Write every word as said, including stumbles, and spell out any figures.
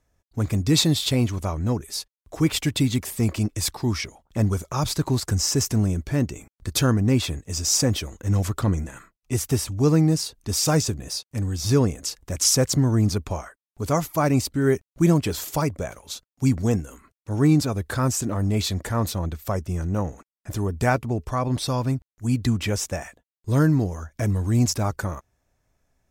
When conditions change without notice, quick strategic thinking is crucial. And with obstacles consistently impending, determination is essential in overcoming them. It's this willingness, decisiveness, and resilience that sets Marines apart. With our fighting spirit, we don't just fight battles, we win them. Marines are the constant our nation counts on to fight the unknown. And through adaptable problem solving, we do just that. Learn more at marines dot com.